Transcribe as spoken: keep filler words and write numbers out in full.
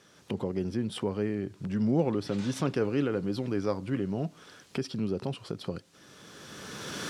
Donc organiser une soirée d'humour le samedi cinq avril à la Maison des Arts du Léman. Qu'est-ce qui nous attend sur cette soirée ?